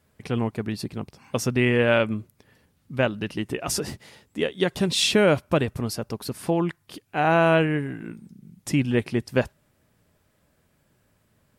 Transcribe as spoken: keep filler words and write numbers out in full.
Klanorka bryr sig knappt. Alltså det är väldigt lite. Alltså det, jag kan köpa det på något sätt också. Folk är tillräckligt vett